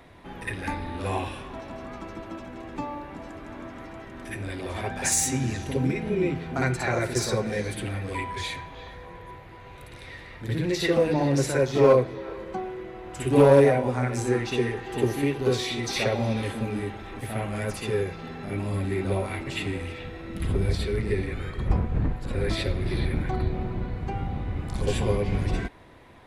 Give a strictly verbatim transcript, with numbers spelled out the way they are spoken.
إلى الله إن الله بصیر. تو میدونی من طرف حساب نمیتونم غیب بشم. میدونی چرا امام سجاد تو دعای ابو حمزه که توفیق داشتید شبان میخوندید میفرماید که اما لیلا ابکی، خدا چرا گریه نکن، چرا شب گریه نکن، خوشحال نکن.